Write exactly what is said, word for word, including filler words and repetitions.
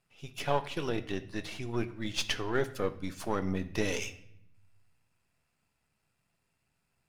He calculated that he would reach Tarifa before midday.